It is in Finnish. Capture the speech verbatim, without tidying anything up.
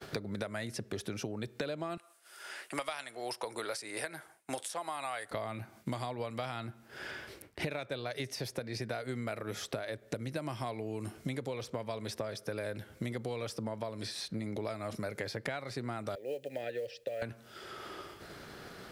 kuin mitä mä itse pystyn suunnittelemaan. Ja mä vähän niin kuin uskon kyllä siihen, mutta samaan aikaan mä haluan vähän herätellä itsestäni sitä ymmärrystä, että mitä mä haluun, minkä puolesta mä oon valmis taisteleen, minkä puolesta mä oon valmis niin kuin lainausmerkeissä kärsimään tai luopumaan jostain.